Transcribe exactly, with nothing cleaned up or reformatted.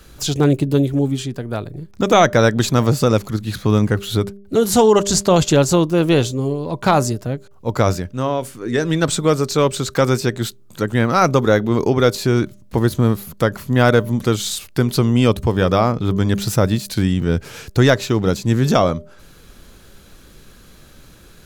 patrzysz na nie, kiedy do nich mówisz i tak dalej, nie? No tak, ale jakbyś na wesele w krótkich spodenkach przyszedł. No to są uroczystości, ale są te, wiesz, no okazje, tak? Okazje. No, ja, mi na przykład zaczęło przeszkadzać, jak już tak miałem, a dobra, jakby ubrać się, powiedzmy, w, tak w miarę też w tym, co mi odpowiada, żeby nie przesadzić, czyli to jak się ubrać, nie wiedziałem.